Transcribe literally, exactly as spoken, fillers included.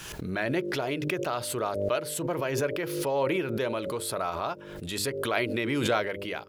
میں نے کلائنٹ کے تاثرات پر سپروائزر کے فوری رد عمل کو سراہا، جسے کلائنٹ نے بھی اجاگر کیا۔